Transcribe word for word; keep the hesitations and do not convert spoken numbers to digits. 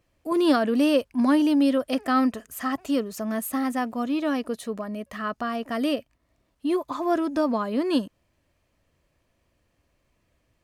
उनीहरूले मैले मेरो एकाउन्ट साथीहरूसँग साझा गरिरहेको छु भन्ने थाहा पाएकाले यो अवरुद्ध भयो नि।